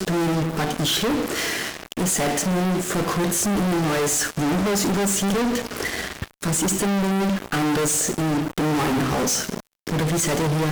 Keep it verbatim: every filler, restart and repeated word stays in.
Bad Ischl. Ihr seid nun vor kurzem in ein neues Wohnhaus übersiedelt. Was ist denn nun anders in dem neuen Haus? Oder wie seid ihr hier